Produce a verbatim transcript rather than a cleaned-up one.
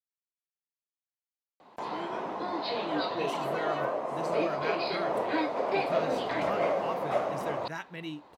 This is where I'm, this is where I'm at currently, because one, often is there that many